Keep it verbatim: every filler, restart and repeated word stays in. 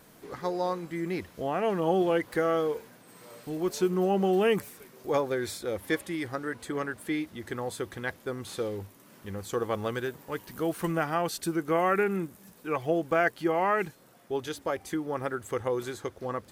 How long do you need? Well, I don't know, like, uh, well, what's the normal length? Well, there's uh, fifty, one hundred, two hundred feet. You can also connect them, so, you know, it's sort of unlimited. Like to go from the house to the garden, the whole backyard? Well, just buy two one hundred foot hoses, hook one up to